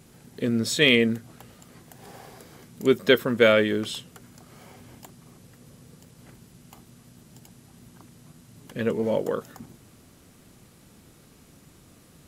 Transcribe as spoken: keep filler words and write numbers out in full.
in the scene with different values, and it will all work.